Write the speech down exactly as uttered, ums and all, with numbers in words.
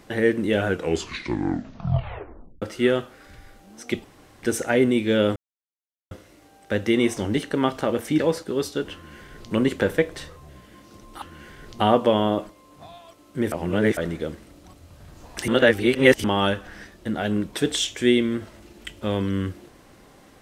Helden ihr halt ausgestattet. Hier, es gibt es einige, bei denen ich es noch nicht gemacht habe, viel ausgerüstet, noch nicht perfekt, aber mir auch noch nicht einige. Ich würde jetzt mal in einem Twitch-Stream ähm,